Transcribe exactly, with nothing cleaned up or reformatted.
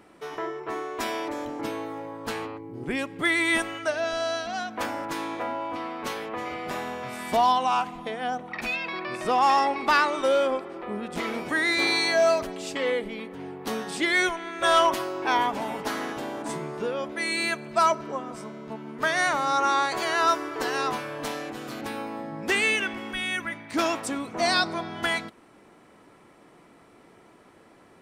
Will be enough if all I had was all my love. Would you be okay? Would you know how to love me if I wasn't the man I am now? Need a miracle to ever make